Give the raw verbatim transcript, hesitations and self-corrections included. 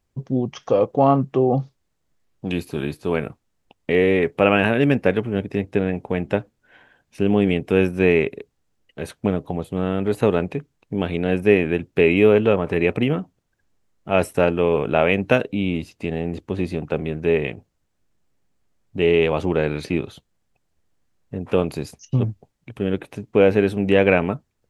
Putz, ¿cada cuánto? Listo, listo. Bueno, eh, para manejar el inventario, lo primero que tienen que tener en cuenta es el movimiento desde, es, bueno, como es un restaurante, imagina desde el pedido de la materia prima hasta lo, la venta y si tienen disposición también de, de basura, de residuos. Entonces, lo, Sí. lo primero que usted puede hacer es un diagrama